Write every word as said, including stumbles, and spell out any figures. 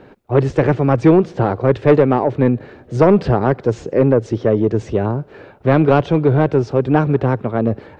Heute ist der Reformationstag, heute fällt er mal auf einen Sonntag, das ändert sich ja jedes Jahr. Wir haben gerade schon gehört, dass es heute Nachmittag noch eine